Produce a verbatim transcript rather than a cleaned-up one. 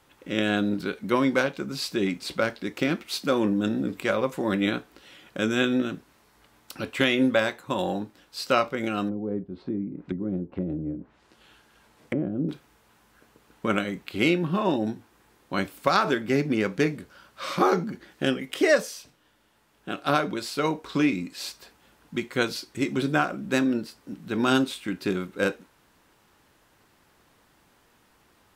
And going back to the States, back to Camp Stoneman in California, and then a train back home, stopping on the way to see the Grand Canyon. And when I came home, my father gave me a big hug and a kiss. And I was so pleased because he was not dem demonstrative at